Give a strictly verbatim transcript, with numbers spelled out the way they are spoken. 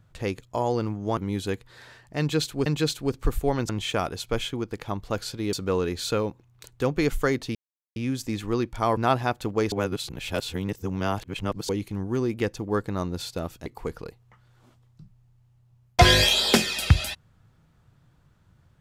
take all in one music, and just with and just with performance and shot, especially with the complexity of ability. So don't be afraid to use these really powerful, not have to waste where you can really get to working on this stuff quickly.